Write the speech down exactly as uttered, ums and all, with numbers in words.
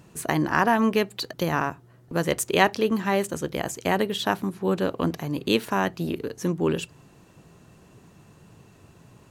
es einen Adam gibt, der übersetzt Erdling heißt, also der aus Erde geschaffen wurde, und eine Eva, die symbolisch